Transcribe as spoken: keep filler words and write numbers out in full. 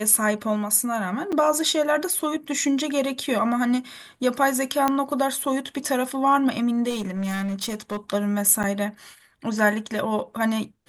sahip olmasına rağmen bazı şeylerde soyut düşünce gerekiyor. Ama hani yapay zekanın o kadar soyut bir tarafı var mı emin değilim yani chatbotların vesaire. Özellikle o hani